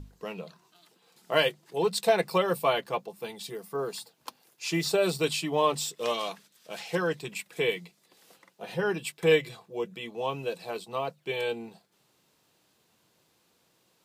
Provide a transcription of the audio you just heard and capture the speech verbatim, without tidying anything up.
Brenda. All right, well, let's kind of clarify a couple things here first. She says that she wants uh, a heritage pig. A heritage pig would be one that has not been